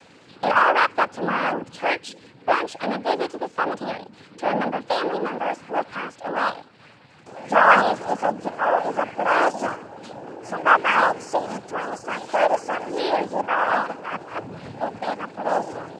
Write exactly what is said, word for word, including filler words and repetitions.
Church, branch and baby to the cemetery to remember family members who have passed away. George is listened to all of it last year, so my mom, she has dwells like thirty-seven years in our home.